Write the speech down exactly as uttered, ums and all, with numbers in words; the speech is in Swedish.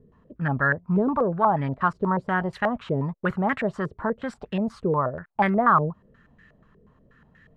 Number, number one in customer satisfaction with mattresses purchased in-store. And now,